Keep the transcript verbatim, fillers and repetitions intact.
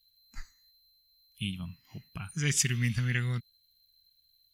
Így van, hoppá. Ez egyszerű, mint amire gond.